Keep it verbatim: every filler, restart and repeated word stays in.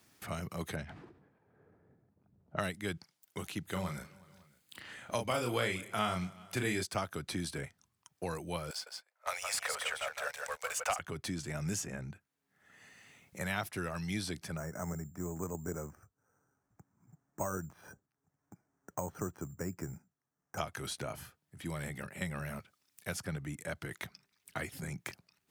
Five. Okay. All right, good. We'll keep going then. Oh, by the way, um, today is Taco Tuesday, or it was. On the East Coast, you're not there anymore, but it's Taco Tuesday on this end. And after our music tonight, I'm going to do a little bit of Bard's all sorts of bacon taco stuff, if you want to hang, hang around. That's going to be epic, I think.